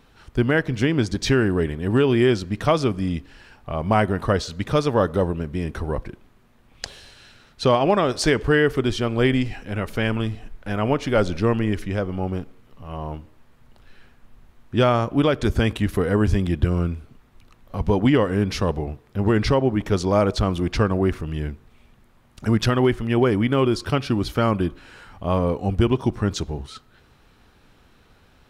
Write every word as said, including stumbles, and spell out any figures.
The American dream is deteriorating. It really is, because of the uh, migrant crisis, because of our government being corrupted. So I want to say a prayer for this young lady and her family. And I want you guys to join me if you have a moment. Um, yeah, we'd like to thank you for everything you're doing. Uh, but we are in trouble. And we're in trouble because a lot of times we turn away from you. And we turn away from your way. We know this country was founded uh, on biblical principles.